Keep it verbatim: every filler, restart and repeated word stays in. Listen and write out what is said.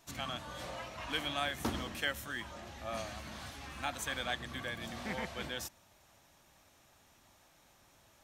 Just kind of living life, you know, carefree. Uh, not to say that I can do that anymore, but there's